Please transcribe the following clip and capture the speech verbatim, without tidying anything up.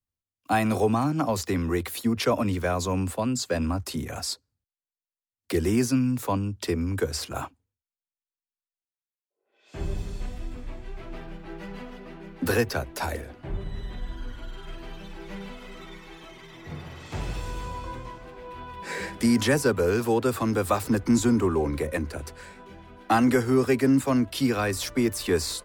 Ein Roman aus dem Rick Future-Universum von Sven Matthias. Gelesen von Tim Gößler. Dritter Teil. Die Jezebel wurde von bewaffneten Syndolonen geentert. Angehörigen von Kirais Spezies,